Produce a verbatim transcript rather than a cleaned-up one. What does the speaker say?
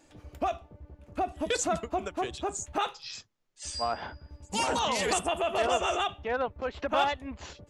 Hup! Hup! Hup! Just hup! Hup! The pigeons. Hup! Hup! My, my oh, hup, hup, hup, hup, hup, hup. Get him! Push the hup. buttons!